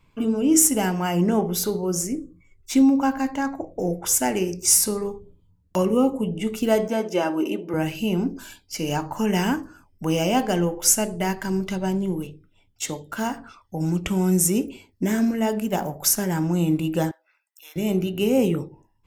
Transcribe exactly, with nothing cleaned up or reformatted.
buli Muyisiraamu alina obusobozi kimukakatako okusala ekisolo olw'okujjukira jjajjaabwe Ibrahim kye yakola bwe yayagala okusaddaaka mutabani we, kyokka Omutonzi n'amulagira okusalamu endiga, era endiga eyo